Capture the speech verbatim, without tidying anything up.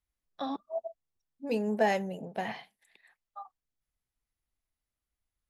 哦，明白明白。